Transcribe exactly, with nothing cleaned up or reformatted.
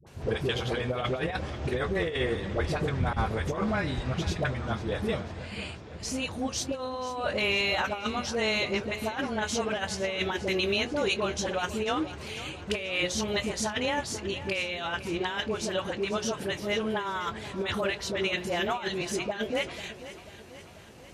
precioso saliendo a la playa. Creo que vais a hacer una reforma y no sé si también una ampliación. Sí, justo eh, acabamos de empezar unas obras de mantenimiento y conservación que son necesarias y que al final pues el objetivo es ofrecer una mejor experiencia, ¿no?, al visitante.